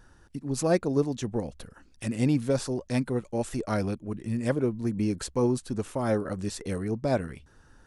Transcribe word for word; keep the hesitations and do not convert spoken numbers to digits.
It was like a little Gibraltar, and any vessel anchored off the islet would inevitably be exposed to the fire of this aerial battery.